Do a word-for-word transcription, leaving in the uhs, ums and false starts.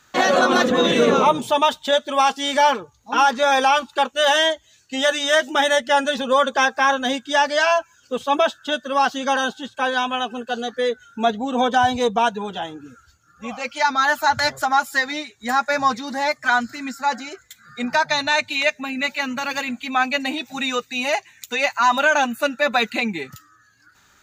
हम समस्त क्षेत्रवासीगण आज ऐलान करते हैं कि यदि एक महीने के अंदर इस रोड का कार्य नहीं किया गया तो समस्त क्षेत्रवासीगण अनिश्चितकालीन करने पे मजबूर हो जाएंगे, बाध्य हो जाएंगे। जी देखिए, हमारे साथ एक समाज सेवी यहाँ पे मौजूद है, क्रांति मिश्रा जी। इनका कहना है कि एक महीने के अंदर अगर इनकी मांगे नहीं पूरी होती है तो ये आमरण अनशन पे बैठेंगे।